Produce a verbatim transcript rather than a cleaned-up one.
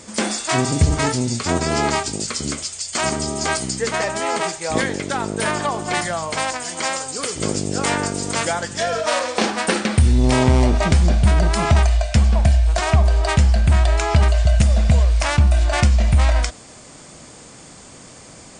Just that music, y'all. Can't stop that culture, y'all. You gotta get it.